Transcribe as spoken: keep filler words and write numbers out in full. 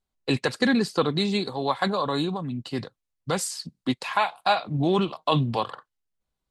التفكير الاستراتيجي هو حاجة قريبة من كده، بس بتحقق جول أكبر.